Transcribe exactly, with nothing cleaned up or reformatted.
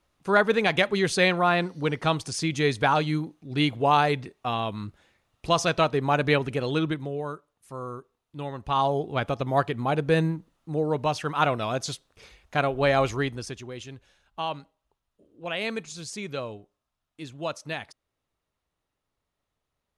for everything. I get what you're saying, Ryan, when it comes to C J's value league-wide. Um, plus, I thought they might have been able to get a little bit more for Norman Powell. I thought the market might have been more robust for him. I don't know. That's just kind of the way I was reading the situation. Um, what I am interested to see, though, is what's next.